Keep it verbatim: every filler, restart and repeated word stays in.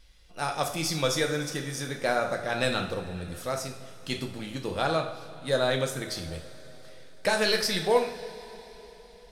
Αυτή η σημασία δεν σχετίζεται κατά κανέναν τρόπο με τη φράση και του πουλιού το γάλα, για να είμαστε εξηγημένοι. Κάθε λέξη λοιπόν